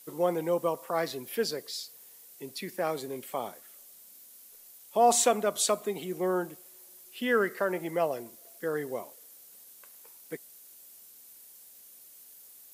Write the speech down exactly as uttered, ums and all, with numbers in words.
who won the Nobel Prize in Physics in two thousand five. Hall summed up something he learned here at Carnegie Mellon very well.